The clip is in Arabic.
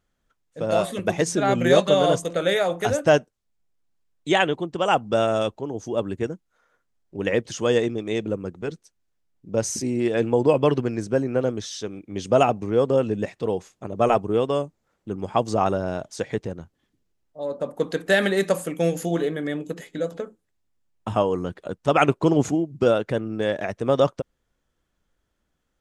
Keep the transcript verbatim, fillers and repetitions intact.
انت اصلا كنت فبحس ان بتلعب اللياقه ان انا رياضة است... قتالية او كده؟ استد يعني كنت بلعب آه، كونغ فو قبل كده، ولعبت شويه ام ام اي لما كبرت. بس الموضوع برضو بالنسبه لي ان انا مش مش بلعب رياضه للاحتراف، انا بلعب رياضه للمحافظه على صحتي انا. اه، طب كنت بتعمل ايه طب في الكونغ فو والام ام اي؟ ممكن تحكي لي اكتر؟ هقول لك طبعا الكونغ فو ب- كان اعتماد اكتر